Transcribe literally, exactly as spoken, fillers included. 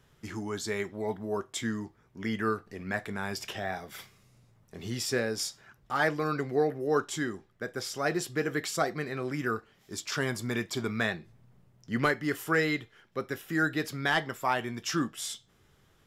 who was a World War Two leader in mechanized cav. And he says, I learned in World War Two that the slightest bit of excitement in a leader is transmitted to the men. You might be afraid, but the fear gets magnified in the troops.